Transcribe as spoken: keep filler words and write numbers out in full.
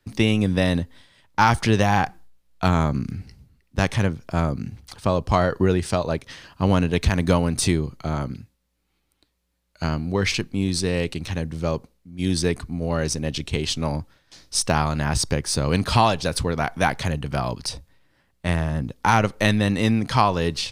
thing. And then after that, um, that kind of um, fell apart. Really felt like I wanted to kind of go into um, um, worship music and kind of develop music more as an educational style and aspect. So in college, that's where that, that kind of developed. And out of and then in college,